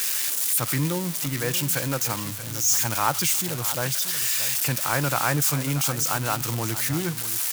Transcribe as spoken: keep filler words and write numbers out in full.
Verbindungen, die die Welt schon verändert haben. Das ist kein Ratespiel, aber vielleicht kennt ein oder eine von Ihnen schon das eine oder andere Molekül.